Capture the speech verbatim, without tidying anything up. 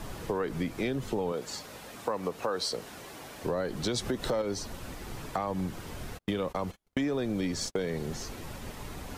separate the influence from the person, right? Just because I'm, you know, I'm feeling these things